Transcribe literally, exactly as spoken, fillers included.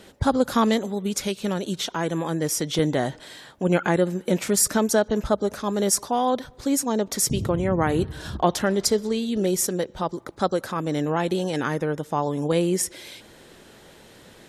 Public comment will be taken on each item on this agenda. When your item of interest comes up and public comment is called, please line up to speak on your right. Alternatively, you may submit public, public comment in writing in either of the following ways.